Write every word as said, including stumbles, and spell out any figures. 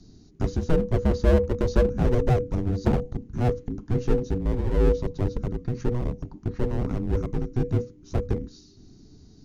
Assistant Professor Peterson added that the result could have implications in many areas such as educational, occupational, and rehabilitative settings.